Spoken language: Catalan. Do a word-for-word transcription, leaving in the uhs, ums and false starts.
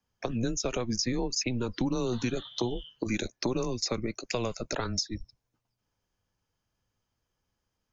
Pendents de revisió, signatura del director o directora del Servei Català de Trànsit.